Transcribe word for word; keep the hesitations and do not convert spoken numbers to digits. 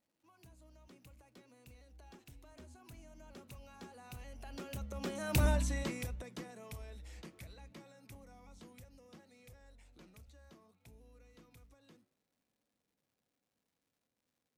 No me importa que me mienta, pero eso mío no lo pongas a la venta, no lo tomes a mal si yo te quiero ver. Es que la calentura va subiendo de nivel, la noche es oscura y yo me perdí.